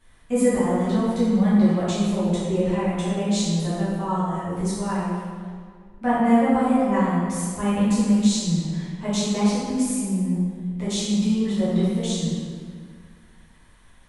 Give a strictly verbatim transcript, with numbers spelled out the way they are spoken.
Isabel had often wondered what she thought of the apparent relations of her father with his wife, but never by a glance, by an intimation, had she let it be seen that she deemed them deficient.